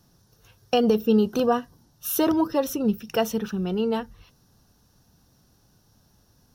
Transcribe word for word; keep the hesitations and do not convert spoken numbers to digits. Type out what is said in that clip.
En definitiva, ser mujer significa ser femenina,